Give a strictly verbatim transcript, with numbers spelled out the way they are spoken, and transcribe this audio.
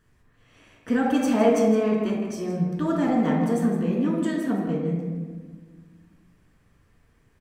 그렇게 잘 지낼 때쯤 또 다른 남자 선배인 형준 선배는